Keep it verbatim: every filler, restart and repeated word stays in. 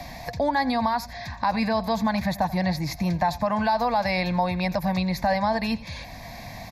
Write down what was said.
Un año más ha habido dos manifestaciones distintas. Por un lado, la del Movimiento Feminista de Madrid